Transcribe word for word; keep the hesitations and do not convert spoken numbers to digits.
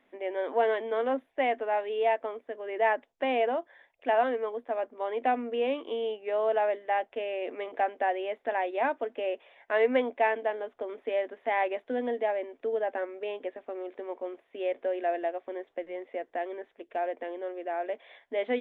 De no, bueno, no lo sé todavía con seguridad, pero claro, a mí me gusta Bad Bunny también y yo la verdad que me encantaría estar allá porque a mí me encantan los conciertos, o sea, yo estuve en el de Aventura también, que ese fue mi último concierto y la verdad que fue una experiencia tan inexplicable, tan inolvidable. De hecho,